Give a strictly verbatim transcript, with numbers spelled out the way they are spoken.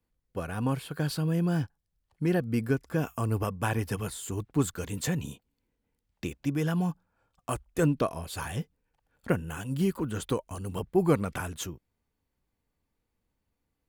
परामर्शका समयमा मेरा विगतका अनुभवबारे जब सोधपुछ गरिन्छ नि, त्यतिबेला म अत्यन्त असहाय र नाङ्गिएको जस्तो अनुभव पो गर्न थाल्छु।